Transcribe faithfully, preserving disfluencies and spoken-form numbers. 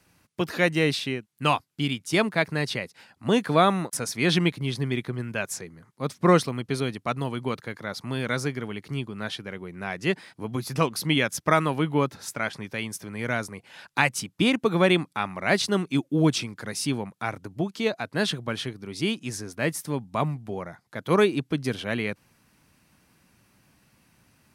подходящие. Но перед тем, как начать, мы к вам со свежими книжными рекомендациями. Вот в прошлом эпизоде под Новый год как раз мы разыгрывали книгу нашей дорогой Нади. Вы будете долго смеяться про Новый год, страшный, таинственный и разный. А теперь поговорим о мрачном и очень красивом артбуке от наших больших друзей из издательства «Бомбора», которые и поддержали это.